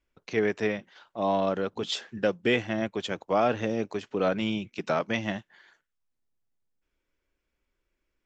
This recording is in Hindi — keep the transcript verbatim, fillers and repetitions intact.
रखे हुए थे। और कुछ डब्बे हैं, कुछ अखबार है, कुछ पुरानी किताबें हैं।